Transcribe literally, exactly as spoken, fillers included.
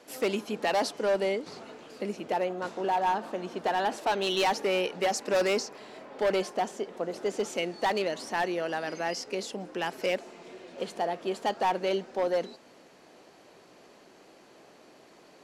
felicitar a Asprodes, felicitar a Inmaculada, felicitar a las familias de, de Asprodes por, esta, por este sesenta aniversario. La verdad es que es un placer estar aquí esta tarde, el poder